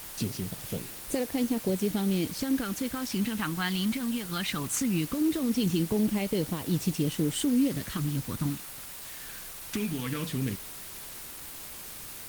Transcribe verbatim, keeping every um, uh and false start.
进行打分。再来看一下国际方面，香港最高行政长官林郑月娥首次与公众进行公开对话，一起结束数月的抗议活动。中国要求美